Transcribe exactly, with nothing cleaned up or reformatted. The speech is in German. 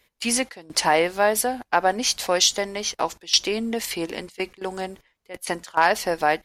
Diese können teilweise, aber nicht vollständig auf bestehende Fehlentwicklungen der Zentralverwaltung